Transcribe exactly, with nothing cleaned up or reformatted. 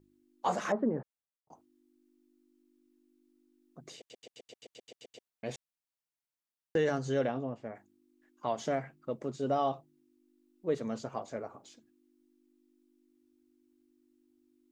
啊，还是你，我天，没事，世界上只有两种事儿，好事儿和不知道为什么是好事儿的好事。